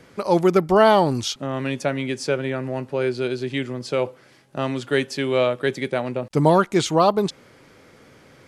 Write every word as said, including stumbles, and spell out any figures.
over the Browns. Um, anytime you can get seventy on one play is a, is a huge one. So um, it was great to uh, great to get that one done. Demarcus Robinson.